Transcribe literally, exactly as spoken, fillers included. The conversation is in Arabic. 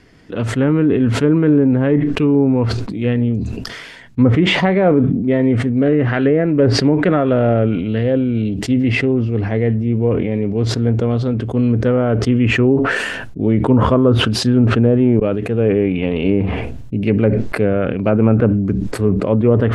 الافلام الفيلم اللي نهايته مفت... يعني مفيش حاجة بت- يعني في دماغي حاليا، بس ممكن على اللي هي التي في شوز والحاجات دي بق- يعني بص، اللي انت مثلا تكون متابع تي في شو ويكون خلص في السيزون فينالي، وبعد كده يعني ايه يجيب لك آه، بعد ما انت بت- بتقضي وقتك